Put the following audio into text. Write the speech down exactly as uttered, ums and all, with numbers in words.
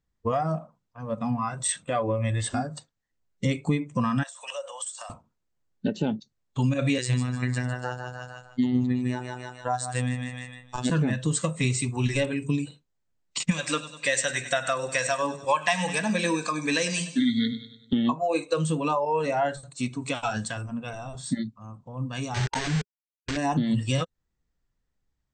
हुआ। मैं बताऊं आज क्या हुआ मेरे साथ। एक कोई पुराना स्कूल का दोस्त था। अच्छा। तो मैं अभी ऐसे मान मान जा रहा था तो वो मिल गया रास्ते में। सर अच्छा। मैं तो उसका फेस ही भूल गया बिल्कुल ही कि मतलब कैसा दिखता था वो, कैसा वो, बहुत टाइम हो गया ना मिले हुए, कभी मिला ही नहीं। हम्म हम्म अब वो एकदम से बोला, और यार जीतू क्या हाल चाल। मैंने कहा यार हम्म आ, कौन भाई, आ, बोला, यार भूल हम्म गया।